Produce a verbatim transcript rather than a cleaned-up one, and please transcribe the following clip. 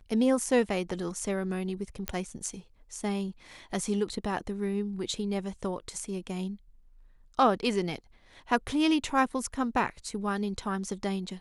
Emile surveyed the little ceremony with complacency, saying, as he looked about the room which he never thought to see again, "Odd, isn't it, how clearly trifles come back to one in times of danger?